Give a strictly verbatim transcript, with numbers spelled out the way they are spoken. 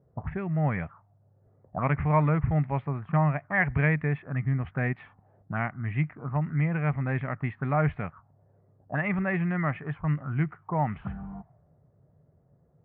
nog veel mooier. En wat ik vooral leuk vond was dat het genre erg breed is en ik nu nog steeds naar muziek van meerdere van deze artiesten luister. En een van deze nummers is van Luke Combs.